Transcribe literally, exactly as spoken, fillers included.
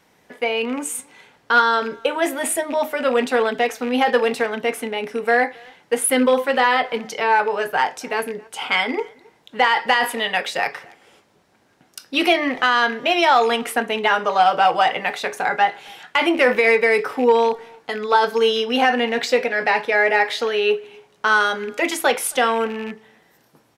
things. Um, it was the symbol for the Winter Olympics. When we had the Winter Olympics in Vancouver, the symbol for that, in, uh, what was that, two thousand ten? That, that's an Inukshuk. You can, um, maybe I'll link something down below about what Inukshuks are, but I think they're very, very cool and lovely. We have an Inukshuk in our backyard, actually. Um, they're just like stone